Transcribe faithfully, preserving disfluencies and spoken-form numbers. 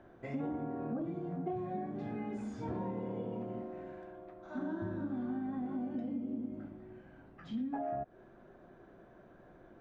We better say I do.